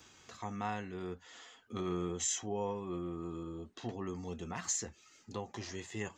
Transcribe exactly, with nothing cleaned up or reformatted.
mal euh, euh, soit euh, pour le mois de mars. Donc je vais faire